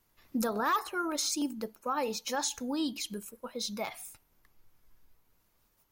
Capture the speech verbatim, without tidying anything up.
The latter received the prize just weeks before his death.